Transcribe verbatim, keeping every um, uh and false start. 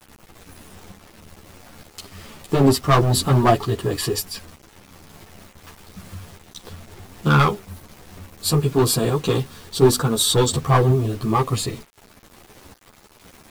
then this problem is unlikely to exist. Now, some people will say, okay, so this kind of solves the problem in a democracy.